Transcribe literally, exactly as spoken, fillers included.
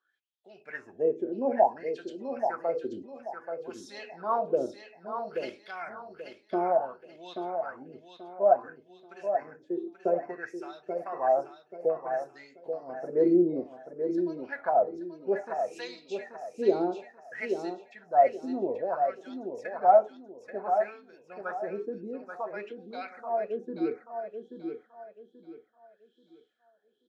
com o presidente, normalmente, normalmente você não não recado para o outro país, olha, o presidente está interessado em falar com o presidente, com o primeiro-ministro, você manda um recado, você sente que há receptividade, se não houver, se não houver, você não vai ser recebido, só vai divulgar que não é recebido.